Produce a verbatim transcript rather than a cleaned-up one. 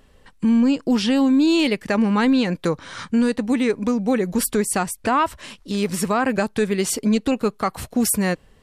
Мы уже умели к тому моменту, но это были, был более густой состав, и взвары готовились не только как вкусное